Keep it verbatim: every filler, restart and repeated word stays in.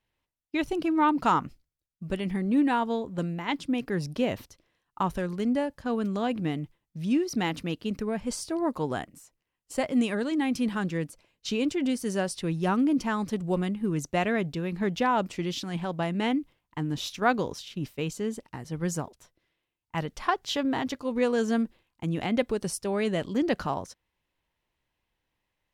You're thinking rom-com. But in her new novel, The Matchmaker's Gift, author Linda Cohen-Leugman views matchmaking through a historical lens. Set in the early nineteen hundreds, she introduces us to a young and talented woman who is better at doing her job traditionally held by men and the struggles she faces as a result. Add a touch of magical realism, and you end up with a story that Linda calls